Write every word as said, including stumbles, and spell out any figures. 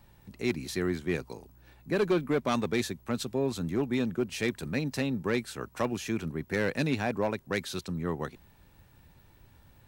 eighty series vehicle. Get a good grip on the basic principles and you'll be in good shape to maintain brakes or troubleshoot and repair any hydraulic brake system you're working.